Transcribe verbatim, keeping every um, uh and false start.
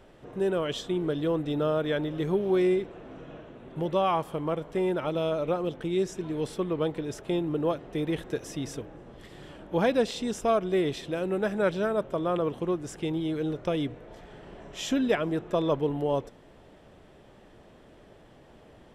اثنين وعشرين مليون دينار، يعني اللي هو مضاعفة مرتين على الرقم القياسي اللي وصل له بنك الإسكان من وقت تاريخ تأسيسه. وهذا الشيء صار ليش؟ لأنه نحن رجعنا اطلعنا بالقروض الإسكانية وقلنا طيب شو اللي عم يتطلبه المواطن؟